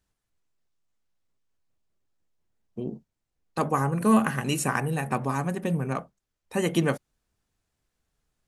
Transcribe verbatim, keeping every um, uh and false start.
โอ้ตับหวานมันก็อาหารอีสานนี่แหละตับหวานมันจะเป็นเหมือนแบบถ้าอยากกินแบบ